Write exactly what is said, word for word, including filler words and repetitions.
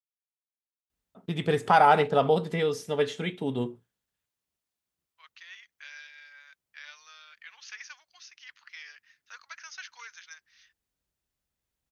Pedir pra eles pararem, pelo amor de Deus, senão vai destruir tudo. Ok, é, ela... Eu não sei se eu vou conseguir, porque... Sabe como é que são essas coisas, né?